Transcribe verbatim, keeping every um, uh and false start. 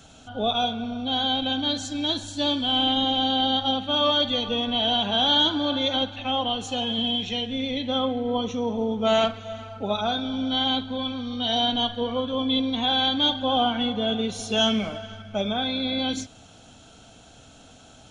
وأنا لمسنا السماء فوجدناها ملئت حرسا شديدا وشهبا وأنا كنا نقعد منها مقاعد للسمع فمن يستطيع